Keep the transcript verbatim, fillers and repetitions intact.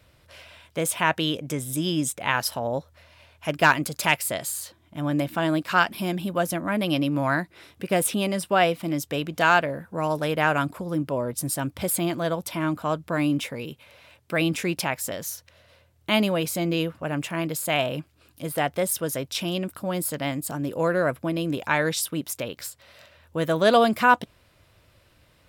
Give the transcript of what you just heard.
This happy, diseased asshole had gotten to Texas, and when they finally caught him, he wasn't running anymore because he and his wife and his baby daughter were all laid out on cooling boards in some pissant little town called Braintree, Braintree, Texas. Anyway, Cindy, what I'm trying to say is that this was a chain of coincidence on the order of winning the Irish sweepstakes. With a little incompetence,